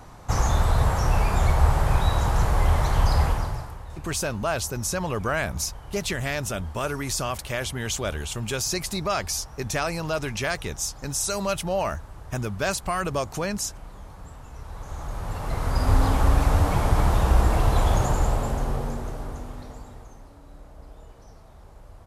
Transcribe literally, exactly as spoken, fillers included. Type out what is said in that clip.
percent less than similar brands. Get your hands on buttery soft cashmere sweaters from just sixty bucks, Italian leather jackets, and so much more. And the best part about Quince?